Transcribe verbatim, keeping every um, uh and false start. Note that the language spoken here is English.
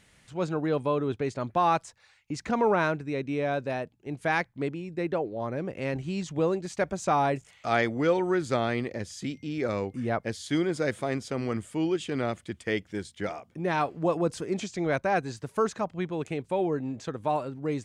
This wasn't a real vote. It was based on bots. He's come around to the idea that, in fact, maybe they don't want him, and he's willing to step aside. I will resign as C E O yep. as soon as I find someone foolish enough to take this job. Now, what, what's interesting about that is the first couple people who came forward and sort of vol- raised